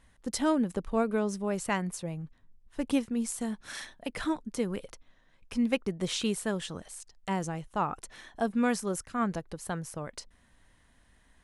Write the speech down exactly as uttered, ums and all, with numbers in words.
the tone of the poor girl's voice answering, "Forgive me, sir, I can't do it," convicted the she-socialist, as I thought, of merciless conduct of some sort.